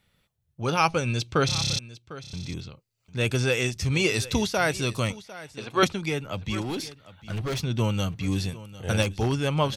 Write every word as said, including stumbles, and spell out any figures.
what happened in this person, this person abuser? Like, cause it, to me, it's two sides to the coin. There's the person who getting abused and the person who doing the abusing, yeah. and like both of them have